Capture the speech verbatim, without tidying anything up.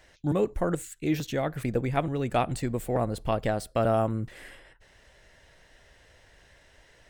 remote part of Asia's geography that we haven't really gotten to before on this podcast. But um,